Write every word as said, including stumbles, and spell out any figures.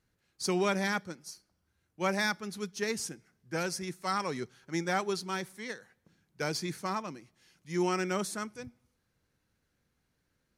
So what happens? What happens with Jason? Does he follow you? I mean, that was my fear. Does he follow me? Do you want to know something?